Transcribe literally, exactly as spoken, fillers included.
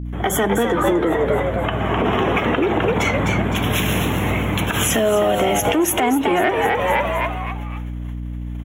Assemble the holder. So there's two stands here.